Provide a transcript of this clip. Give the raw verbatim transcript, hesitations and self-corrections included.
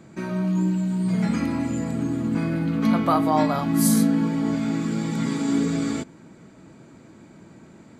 above all else.